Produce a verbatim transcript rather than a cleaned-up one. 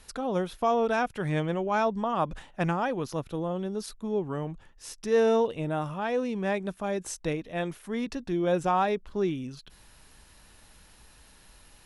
Scholars followed after him in a wild mob, and I was left alone in the schoolroom, still in a highly magnified state and free to do as I pleased.